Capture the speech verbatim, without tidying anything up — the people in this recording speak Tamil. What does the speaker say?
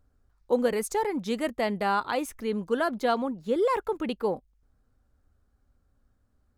உங்க ரெஸ்டாரண்ட் ஜிகர்தண்டா, ஐஸ்கிரீம், குலாப் ஜாமுன் எல்லாருக்கும் பிடிக்கும்.